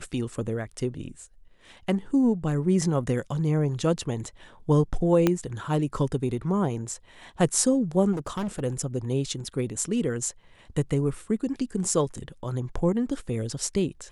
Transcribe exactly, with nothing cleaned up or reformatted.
feel for their activities, and who, by reason of their unerring judgment, well-poised and highly cultivated minds, had so won the confidence of the nation's greatest leaders that they were frequently consulted on important affairs of state.